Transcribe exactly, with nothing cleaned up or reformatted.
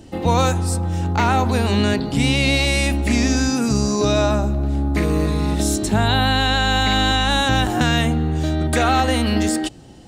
Was I will not give you up this time, darling, just